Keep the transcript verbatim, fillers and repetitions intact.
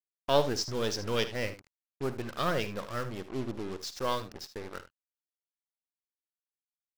All this noise annoyed Hank, who had been eyeing the army of Oogaboo with strong disfavor.